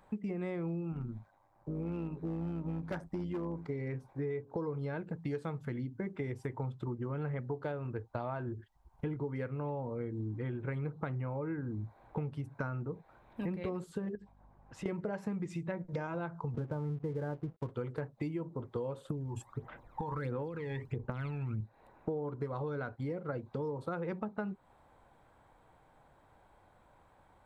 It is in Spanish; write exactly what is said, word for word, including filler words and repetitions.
tiene un, un, un, un castillo que es de colonial, Castillo de San Felipe, que se construyó en las épocas donde estaba el, el gobierno, el, el reino español conquistando. Okay. Entonces, siempre hacen visitas guiadas completamente gratis por todo el castillo, por todos sus corredores que están por debajo de la tierra y todo, ¿sabes? Es bastante